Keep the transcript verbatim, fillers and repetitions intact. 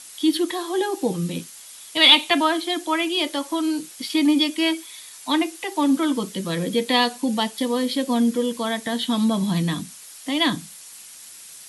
কিছুটা হলেও কমবে। এবার একটা বয়সের পরে গিয়ে তখন সে নিজেকে অনেকটা কন্ট্রোল করতে পারবে, যেটা খুব বাচ্চা বয়সে কন্ট্রোল করাটা সম্ভব হয় না, তাই না?